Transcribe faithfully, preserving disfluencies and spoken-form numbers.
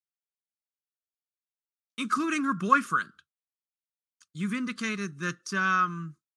including her boyfriend. You've indicated that um,